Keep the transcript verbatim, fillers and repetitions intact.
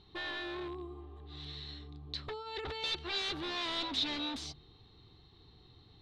Turbe per vengeance.